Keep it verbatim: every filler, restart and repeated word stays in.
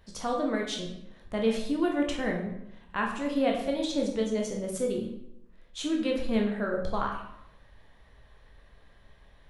to tell the merchant that if he would return after he had finished his business in the city, she would give him her reply.